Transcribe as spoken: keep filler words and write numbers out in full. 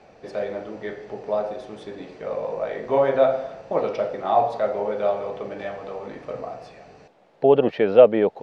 I na druge populacije susjednih ovaj, goveda, možda čak i na alpska goveda, ali o tome nemamo dovoljno informacija. Područje Zabiok